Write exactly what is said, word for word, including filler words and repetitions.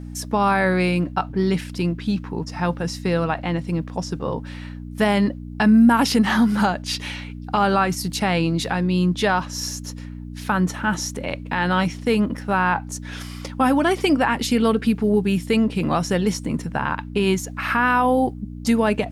inspiring, uplifting people to help us feel like anything is possible, then imagine how much our lives would change. I mean, just fantastic. And I think that, well, what I think that actually a lot of people will be thinking whilst they're listening to that is, how do I get